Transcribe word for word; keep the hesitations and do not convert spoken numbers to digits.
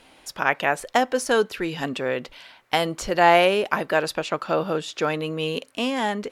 It's podcast episode three hundred, and today I've got a special co-host joining me, and